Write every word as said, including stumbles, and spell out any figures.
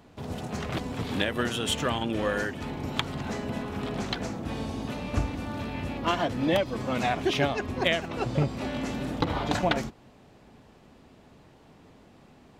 Never's a strong word. I have never run out of chump, ever. I just want to